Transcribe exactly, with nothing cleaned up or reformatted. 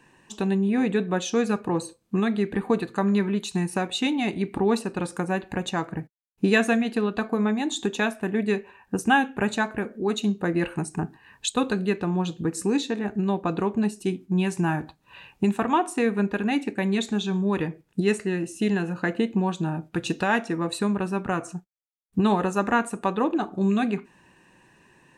что на нее идет большой запрос. Многие приходят ко мне в личные сообщения и просят рассказать про чакры. И я заметила такой момент, что часто люди знают про чакры очень поверхностно. Что-то где-то, может быть, слышали, но подробностей не знают. Информации в интернете, конечно же, море. Если сильно захотеть, можно почитать и во всем разобраться. Но разобраться подробно у многих